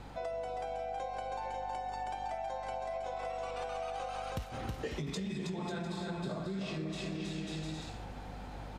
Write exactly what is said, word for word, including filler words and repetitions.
It is important to appreciate